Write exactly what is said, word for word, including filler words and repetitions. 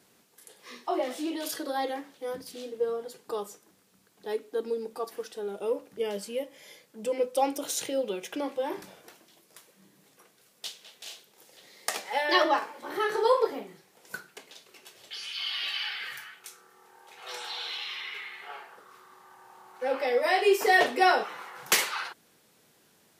Oh ja, zie je dat schilderij daar? Ja, dat zien jullie wel. Dat is mijn kat. Kijk, dat moet je mijn kat voorstellen. Oh, ja, zie je. Door mijn tante geschilderd. Knap, hè? Uh, nou, wacht. We gaan gewoon beginnen. Oké, okay, ready, set, go!